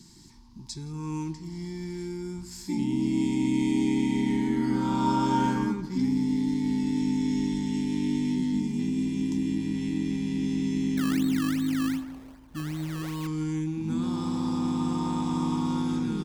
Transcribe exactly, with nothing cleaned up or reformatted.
Don't you fear I'll be.